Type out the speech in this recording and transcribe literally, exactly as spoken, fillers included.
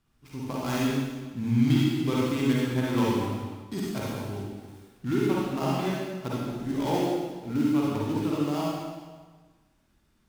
Verein nicht übergehen, wenn wir keine Leute haben. Ist einfach so. Löw hat nachher, hat das Gefühl auch, Löw hat noch Lust danach.